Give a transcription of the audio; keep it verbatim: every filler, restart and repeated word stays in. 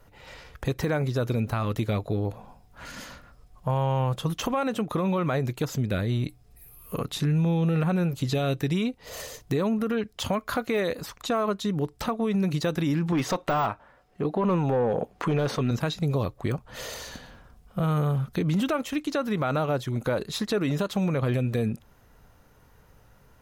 베테랑 기자들은 다 어디 가고, 어, 저도 초반에 좀 그런 걸 많이 느꼈습니다. 이, 어, 질문을 하는 기자들이 내용들을 정확하게 숙지하지 못하고 있는 기자들이 일부 있었다. 요거는 뭐 부인할 수 없는 사실인 것 같고요. 어, 민주당 출입 기자들이 많아가지고, 그러니까 실제로 인사청문회 관련된